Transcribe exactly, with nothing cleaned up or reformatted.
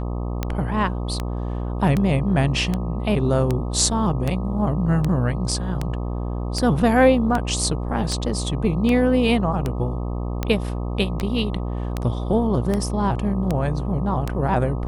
Perhaps I may mention a low sobbing or murmuring sound, so very much suppressed as to be nearly inaudible, if, indeed, the whole of this latter noise were not rather